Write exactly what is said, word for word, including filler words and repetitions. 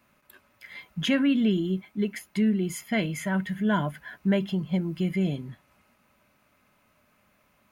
Jerry Lee licks Dooley's face out of love, making him give in.